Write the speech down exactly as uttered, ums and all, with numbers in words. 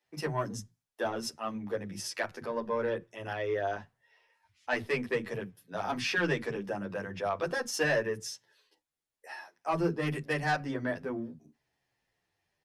Tim Hortons does, I'm going to be skeptical about it, and I, uh, I think they could have. I'm sure they could have done a better job. But that said, it's other they'd they'd have the Amer- the